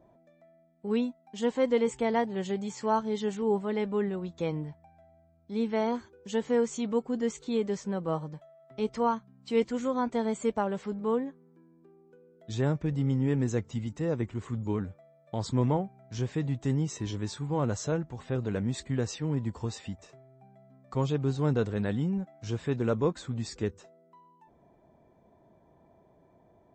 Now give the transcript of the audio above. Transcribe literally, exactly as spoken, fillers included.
Oui, je fais de l'escalade le jeudi soir et je joue au volleyball le week-end. L'hiver, je fais aussi beaucoup de ski et de snowboard. Et toi, tu es toujours intéressé par le football? J'ai un peu diminué mes activités avec le football. En ce moment, je fais du tennis et je vais souvent à la salle pour faire de la musculation et du crossfit. Quand j'ai besoin d'adrénaline, je fais de la boxe ou du skate.